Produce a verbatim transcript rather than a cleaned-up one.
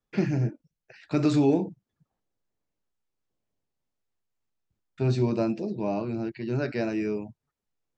¿Cuánto subo? Pero si hubo tantos, wow, yo no sabía que, yo no sabía que habían habido.